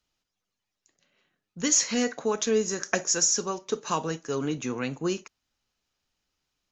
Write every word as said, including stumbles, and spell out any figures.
This headquarter is accessible to public only during weekdays.